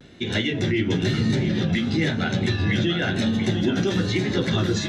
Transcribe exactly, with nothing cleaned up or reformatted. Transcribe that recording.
హయగ్రీవం విజ్ఞానాన్ని విజయాన్ని ఉత్తమ జీవిత భాగస్వామి